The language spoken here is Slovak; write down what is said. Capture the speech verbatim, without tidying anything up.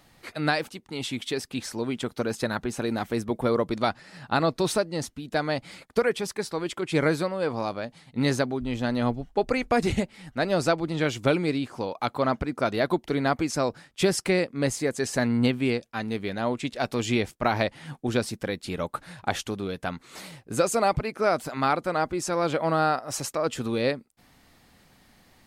najvtipnejších českých slovíčok, ktoré ste napísali na Facebooku Európy dva. Áno, to sa dnes pýtame, ktoré české slovíčko či rezonuje v hlave, nezabudneš na neho. Po prípade na neho zabudneš až veľmi rýchlo, ako napríklad Jakub, ktorý napísal: české mesiace sa nevie a nevie naučiť, a to žije v Prahe už asi tretí rok a študuje tam. Zasa napríklad Marta napísala, že ona sa stále čuduje,